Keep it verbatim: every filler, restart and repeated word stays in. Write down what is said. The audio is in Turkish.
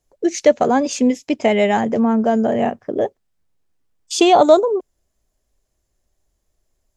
Üçte falan işimiz biter herhalde mangalla alakalı. Şeyi alalım mı?